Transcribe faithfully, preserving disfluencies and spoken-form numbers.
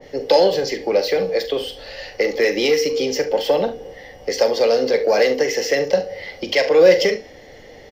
todos en circulación, estos entre diez y quince por zona, estamos hablando entre cuarenta y sesenta, y que aprovechen